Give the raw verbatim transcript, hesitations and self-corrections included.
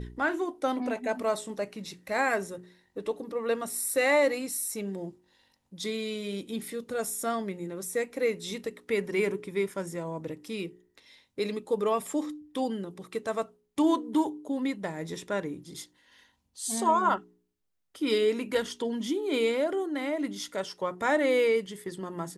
Mas voltando para cá, para o assunto aqui de casa, eu tô com um problema seríssimo de infiltração, menina. Você acredita que o pedreiro que veio fazer a obra aqui, ele me cobrou uma fortuna, porque estava tudo com umidade as paredes. Só Hum, que ele gastou um dinheiro, né? Ele descascou a parede, fez uma massa